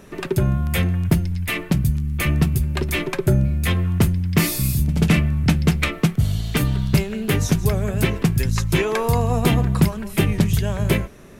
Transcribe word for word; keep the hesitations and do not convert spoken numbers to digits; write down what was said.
In this world, there's pure confusion.